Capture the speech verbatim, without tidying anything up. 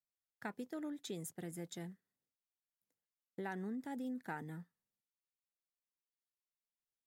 Capitolul cincisprezece. La nunta din Cana.